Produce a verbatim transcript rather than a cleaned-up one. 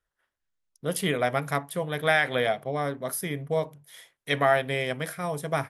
แล้วฉีดอะไรบ้างครับช่วงแรกๆเลยอ่ะเพราะว่าวัคซีนพวก เอ็ม อาร์ เอ็น เอ ยังไม่เข้าใช่ป่ะ